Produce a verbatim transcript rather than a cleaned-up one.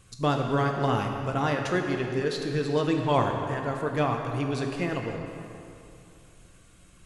by the bright light, but I attributed this to his loving heart, and I forgot that he was a cannibal.